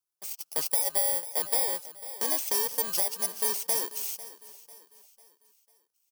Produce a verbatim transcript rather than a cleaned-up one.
A feather, a birth, in a safe and judgment-free space.